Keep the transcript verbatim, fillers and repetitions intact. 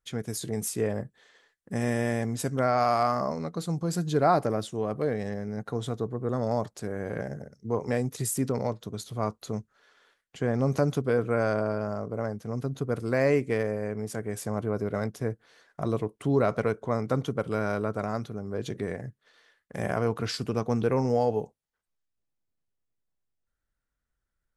ci mettessero insieme. Eh, mi sembra una cosa un po' esagerata la sua, poi ne ha causato proprio la morte. Boh, mi ha intristito molto questo fatto. Cioè, non tanto per, eh, veramente, non tanto per lei, che mi sa che siamo arrivati veramente alla rottura, però è qua- tanto per la, la Tarantola invece che eh, avevo cresciuto da quando ero nuovo.